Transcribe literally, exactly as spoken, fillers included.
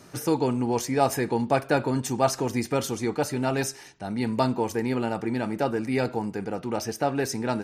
Con nubosidad compacta, con chubascos dispersos y ocasionales, también bancos de niebla en la primera mitad del día, con temperaturas estables, sin grandes